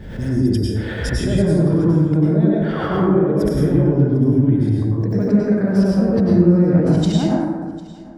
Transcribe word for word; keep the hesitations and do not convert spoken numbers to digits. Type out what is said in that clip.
Видите, сейчас выходит в интернет, ходят, спрямованы в двух месяцев. Так вот, как раз об этом и говорю. А сейчас